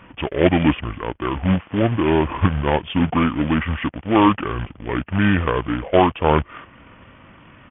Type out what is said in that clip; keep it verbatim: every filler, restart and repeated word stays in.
to all the listeners out there who formed a not-so-great relationship with work and, like me, have a hard time